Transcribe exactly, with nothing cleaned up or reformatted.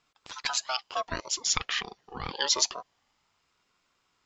That does not put me in a section where users can